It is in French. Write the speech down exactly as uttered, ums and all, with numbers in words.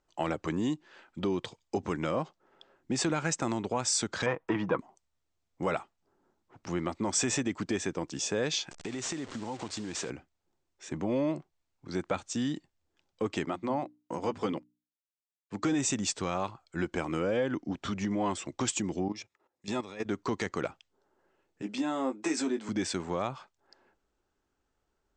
en Laponie, d'autres au pôle Nord, mais cela reste un endroit secret, évidemment. Voilà. Vous pouvez maintenant cesser d'écouter cette anti-sèche et laisser les plus grands continuer seuls. C'est bon, vous êtes partis. Ok, maintenant, reprenons. Vous connaissez l'histoire, le Père Noël, ou tout du moins son costume rouge, viendrait de Coca-Cola. Eh bien, désolé de vous décevoir,